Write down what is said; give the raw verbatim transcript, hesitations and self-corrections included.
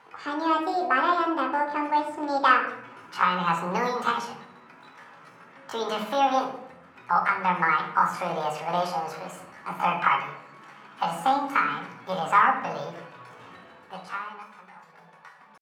관여하지 말아야 한다고 경고했습니다. China has no intention to interfere in or undermine Australia's relations with a third party. At the same time, it is our belief that China